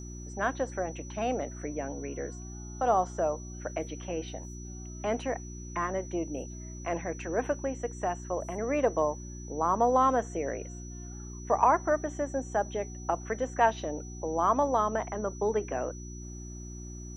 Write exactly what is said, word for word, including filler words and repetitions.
is not just for entertainment for young readers, but also for education. Enter Anna Dewdney and her terrifically successful and readable Llama Llama series. For our purposes and subject up for discussion, Llama Llama and the Bully Goat